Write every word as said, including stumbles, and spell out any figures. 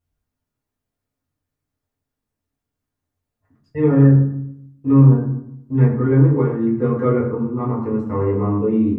Sí, vale. No, no, no hay problema. Igual tengo que hablar con mi mamá que me estaba llamando y